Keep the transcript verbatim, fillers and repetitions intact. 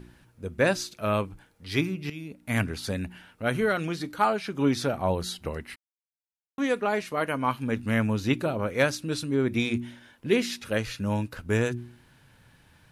The Best of Gigi Anderson, right hier an musikalische Grüße aus Deutschland. Wir gleich weitermachen mit mehr Musik, aber erst müssen wir die Lichtrechnung be